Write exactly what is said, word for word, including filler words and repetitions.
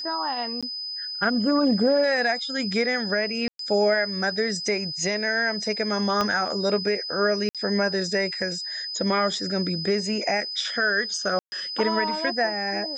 Going. I'm doing good. Actually getting ready for Mother's Day dinner. I'm taking my mom out a little bit early for Mother's Day because tomorrow she's going to be busy at church. So getting ready Oh, for that's so that. cute.